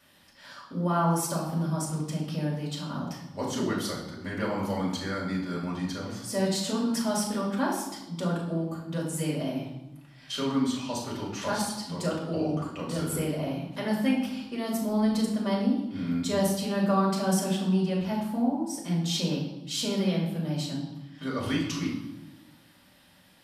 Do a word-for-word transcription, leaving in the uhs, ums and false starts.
while the staff in the hospital take care of their child. What's your website? Maybe I want to volunteer, I need uh, more details. So it's children's hospital trust dot org dot z a. children's hospital trust dot org dot z a. And I think, you know, it's more than just the money. Mm. Just, you know, go onto our social media platforms and share. Share the information. A retweet.